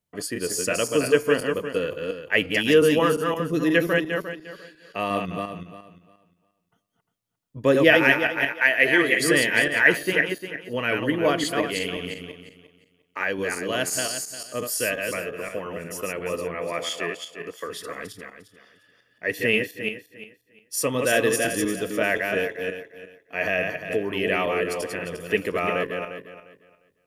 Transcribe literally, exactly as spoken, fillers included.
obviously the setup was different, but the ideas weren't completely different. Um, but yeah, I, I, I hear what you're saying. I, I think when I rewatched the game, I was less upset by the performance than I was when I watched it the first time. I think some of that is to do with the fact that I had forty-eight hours to kind of think about it